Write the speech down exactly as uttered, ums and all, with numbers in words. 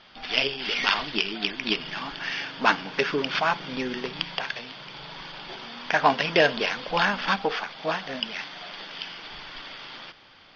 dây để bảo vệ giữ gìn nó bằng một cái phương pháp như lý tác ý. Các con thấy đơn giản quá, pháp của Phật quá đơn giản.